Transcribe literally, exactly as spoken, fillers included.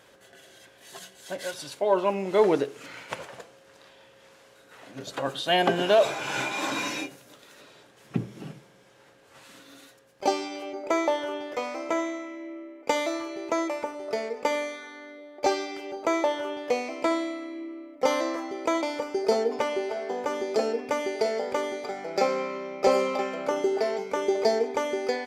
I think that's as far as I'm going to go with it. Just start sanding it up.